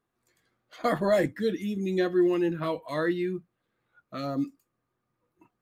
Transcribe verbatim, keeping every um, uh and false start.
All right. Good evening, everyone, and how are you? Um,